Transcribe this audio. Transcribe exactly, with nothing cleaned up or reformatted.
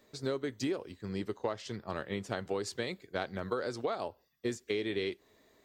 It's no big deal. You can leave a question on our Anytime Voice Bank. That number as well is eight eight eight,